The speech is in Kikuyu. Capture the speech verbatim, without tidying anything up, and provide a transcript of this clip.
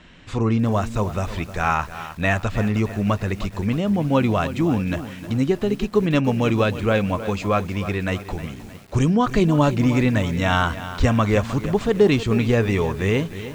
Bũrũri-inĩ wa South Africa na yatabanĩrio kuma tarĩki ikũmi na ĩmwe mweri wa June nginyagia tarĩki ikũmi na ĩmwe mweri wa Julai mwaka ũcio wa ngiri igĩrĩ na ikũmi. Kũrĩ mwaka-inĩ wa ngiri igĩrĩ na inya, kĩama gĩa Football Federation gĩa thĩ yothe